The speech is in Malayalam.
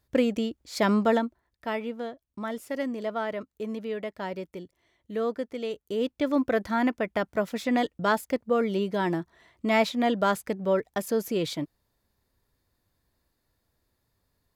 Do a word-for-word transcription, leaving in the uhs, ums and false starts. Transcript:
പ്രീതി, ശമ്പളം, കഴിവ്, മത്സരനിലവാരം എന്നിവയുടെ കാര്യത്തിൽ ലോകത്തിലെ ഏറ്റവും പ്രധാനപ്പെട്ട professional basketball ലീഗാണ് national basketball association.